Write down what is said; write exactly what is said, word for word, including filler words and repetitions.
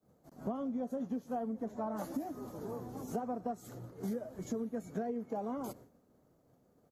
Bang yos dis drive unkes karan zabardast sh unkes drive chalan